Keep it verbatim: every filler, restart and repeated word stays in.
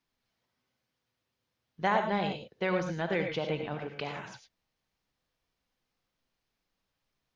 That night, there was another jetting out of gas.